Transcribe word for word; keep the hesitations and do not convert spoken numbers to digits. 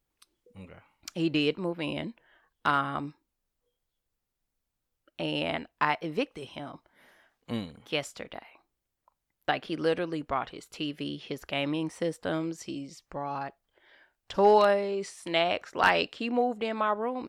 Okay. He did move in. Um, and I evicted him mm. yesterday. Like, he literally brought his T V, his gaming systems. He's brought toys, snacks. Like, he moved in my room